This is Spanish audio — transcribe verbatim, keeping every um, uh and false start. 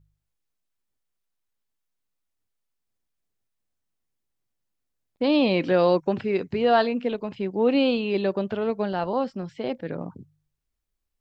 Sí, lo confi- pido a alguien que lo configure y lo controlo con la voz, no sé, pero